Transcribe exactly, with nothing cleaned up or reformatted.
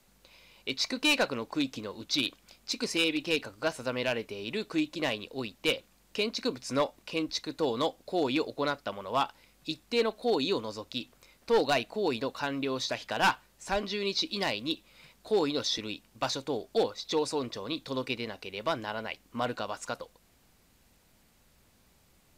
地区計画の区域のうち、地区整備計画が定められている区域内において、建築物の建築等の行為を行った者は、一定の行為を除き、当該行為の完了した日からさんじゅうにち以内に、行為の種類、場所等を市町村長に届け出なければならない。丸か×かと